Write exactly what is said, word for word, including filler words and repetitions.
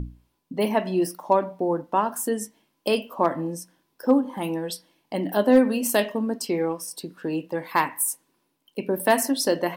They have used cardboard boxes, egg cartons, coat hangers, and other recycled materials to create their hats. A professor said the